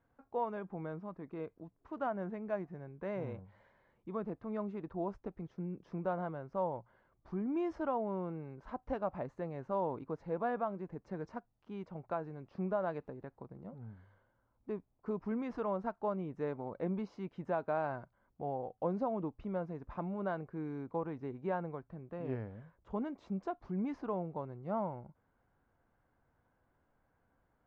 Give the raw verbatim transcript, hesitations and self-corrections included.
사건을 보면서 되게 우프다는 생각이 드는데 음. 이번 대통령실이 도어 스태핑 중, 중단하면서 불미스러운 사태가 발생해서 이거 재발 방지 대책을 찾기 전까지는 중단하겠다 이랬거든요. 음. 근데 그 불미스러운 사건이 이제 뭐 엠비씨 기자가 뭐 언성을 높이면서 이제 반문한 그거를 이제 얘기하는 걸 텐데 예. 저는 진짜 불미스러운 거는요.